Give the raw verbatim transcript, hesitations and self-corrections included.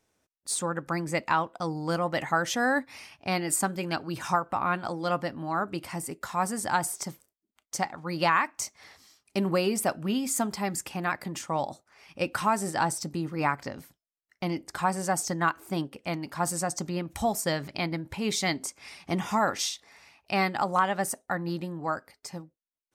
sort of brings it out a little bit harsher. And it's something that we harp on a little bit more because it causes us to, to react in ways that we sometimes cannot control. It causes us to be reactive, and it causes us to not think, and it causes us to be impulsive and impatient and harsh. And a lot of us are needing work to